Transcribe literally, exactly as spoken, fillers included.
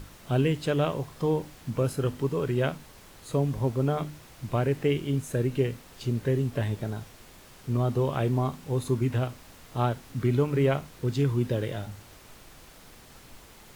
ᱟᱞᱮ ᱪᱟᱞᱟᱜ ᱚᱠᱛᱚ ᱵᱟᱥ ᱨᱟᱹᱯᱩᱫᱚᱜ ᱨᱮᱭᱟᱜ ᱥᱚᱢᱵᱷᱚᱵᱚᱱᱟ ᱵᱟᱨᱮᱛᱮ ᱤᱧ ᱥᱟᱹᱨᱤᱜᱮ ᱪᱤᱱᱛᱟᱹ ᱨᱤᱧ ᱛᱟᱦᱮᱸ ᱠᱟᱱᱟ ᱾ ᱱᱚᱶᱟ ᱫᱚ ᱟᱭᱢᱟ ᱚᱥᱩᱵᱤᱫᱷᱟ ᱟᱨ ᱵᱤᱞᱚᱢ ᱨᱮᱭᱟᱜ ᱚᱡᱮ ᱦᱩᱭ ᱫᱟᱲᱮᱭᱟᱜᱼᱟ ᱾